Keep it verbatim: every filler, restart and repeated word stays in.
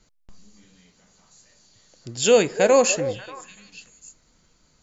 джой хорошими